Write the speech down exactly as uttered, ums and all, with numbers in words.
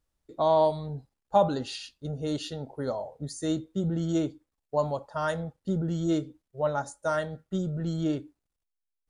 um publish in Haitian Creole. You say publier one more time, publier one last time, publier.